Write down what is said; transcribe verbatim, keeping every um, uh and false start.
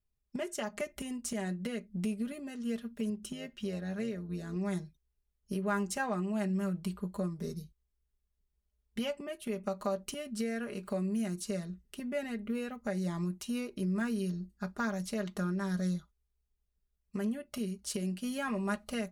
Me cakke tin ceng adek, digri me liet piny tye pyera aryo wi ang'wen i wang cawa ang'wen me odiko kom bedi. Byek me cwe pa kot tye jero i kom mia acel, ki bene dwiro pa yamo tye i mayil apar acel tono aryo. Manyuti ceng ki yamo matek